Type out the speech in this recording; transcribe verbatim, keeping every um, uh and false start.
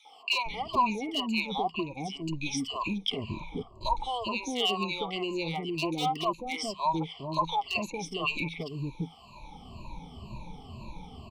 Également dans les États témoins pour une visite historique. Au cours d'une cérémonie organisée le lundi vingt-quatre décembre au complexe historique.